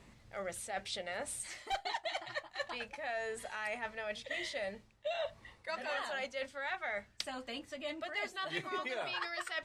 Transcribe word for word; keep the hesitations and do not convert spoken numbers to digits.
a receptionist because I have no education. Girl, that's what I did forever. So thanks again, Chris. But there's nothing wrong with yeah. being a receptionist.